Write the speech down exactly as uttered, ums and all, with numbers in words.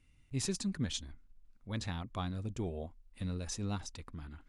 The Assistant Commissioner went out by another door in a less elastic manner.